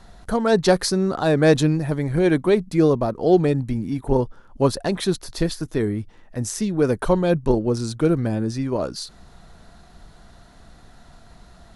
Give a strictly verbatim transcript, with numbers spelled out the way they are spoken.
Comrade Jackson, I imagine, having heard a great deal about all men being equal, was anxious to test the theory and see whether Comrade Bill was as good a man as he was.